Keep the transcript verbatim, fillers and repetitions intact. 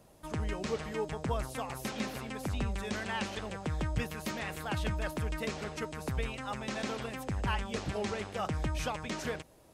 Real review of a buzzsaw, C N C Machines International. Businessman slash investor, take a trip to Spain, I'm in Netherlands, at Horeca, shopping trip.